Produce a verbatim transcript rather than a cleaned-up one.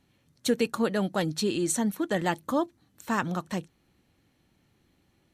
Chủ tịch Hội đồng Quản trị Sun Food Đà Lạt Corp Phạm Ngọc Thạch